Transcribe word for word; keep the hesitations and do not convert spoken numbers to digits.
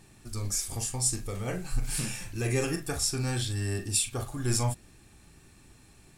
Donc franchement c'est pas mal. La galerie de personnages est, est super cool, les enfants